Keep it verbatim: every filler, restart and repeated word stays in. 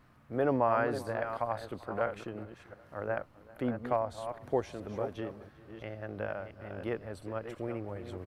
minimize that cost of production or that feed cost portion of the budget and, uh, and get as much weaning weight as we